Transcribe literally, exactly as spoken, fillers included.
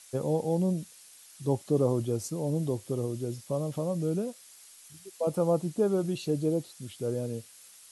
E, o, onun doktora hocası, onun doktora hocası falan falan böyle matematikte böyle bir şecere tutmuşlar yani.